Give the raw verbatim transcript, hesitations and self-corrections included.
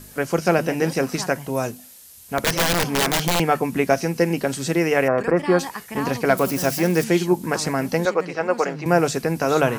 refuerza la tendencia alcista actual. No apreciaremos ni la más mínima complicación técnica en su serie diaria de precios, mientras que la cotización de Facebook se mantenga cotizando por encima de los setenta dólares.